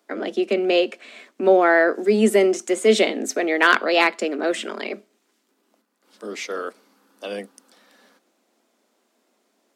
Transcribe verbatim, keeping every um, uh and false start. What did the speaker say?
Like you can make more reasoned decisions when you're not reacting emotionally. For sure. I think